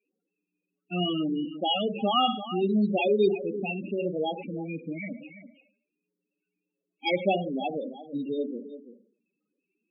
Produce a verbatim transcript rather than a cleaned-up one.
um, Donald Trump was invited for some sort of election interference. I fell in love with it in Georgia.